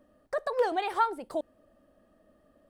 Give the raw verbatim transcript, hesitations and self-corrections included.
ก็ต้องลืมไว้ในห้องสิคุณ